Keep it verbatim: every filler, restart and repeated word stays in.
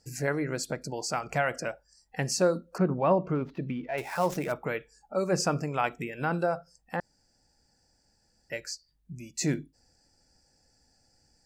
very respectable sound character, and so could well prove to be a healthy upgrade over something like the Ananda and X V two.